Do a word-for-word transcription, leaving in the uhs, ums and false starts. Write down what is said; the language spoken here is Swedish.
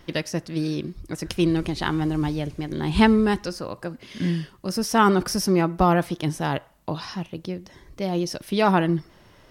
Det är också att vi, alltså kvinnor kanske använder de här hjälpmedlen i hemmet och så. Och, mm. och så sa han också som jag bara fick en så här, åh herregud, det är ju så. För jag har en,